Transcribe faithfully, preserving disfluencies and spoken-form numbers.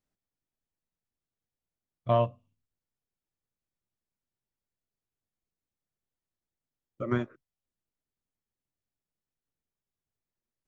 اه. تمام.